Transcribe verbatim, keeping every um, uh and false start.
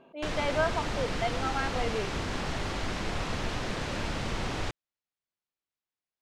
ดีใจด้วยความตื่นเต้นมากๆเลยดิ